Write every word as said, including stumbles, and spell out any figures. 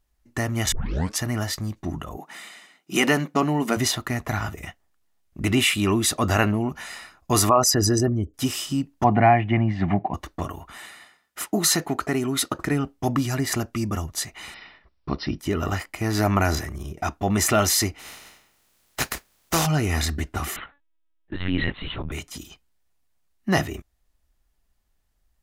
téměř ceny lesní půdou. Jeden tonul ve vysoké trávě. Když ji Louis odhrnul, ozval se ze země tichý, podrážděný zvuk odporu. V úseku, který Louis odkryl, pobíhali slepí brouci. Pocítil lehké zamrazení a pomyslel si, tak tohle je hřbitov zvířecích obětí. Nevím.